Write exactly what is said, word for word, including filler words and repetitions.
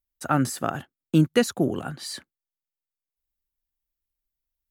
ansvar, inte skolans.